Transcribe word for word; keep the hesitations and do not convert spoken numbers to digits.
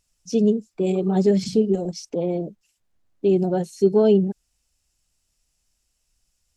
地に行って魔女修行してっていうのがすごいな。